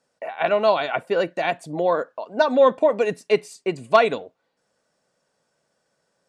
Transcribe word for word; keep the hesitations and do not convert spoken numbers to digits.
I don't know. I, I feel like that's more, not more important, but it's it's it's vital.